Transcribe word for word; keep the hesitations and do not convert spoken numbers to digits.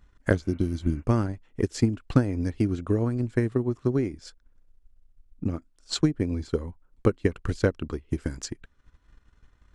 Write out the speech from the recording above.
As the days went by, it seemed plain that he was growing in favor with Louise. Not sweepingly so, but yet perceptibly, he fancied.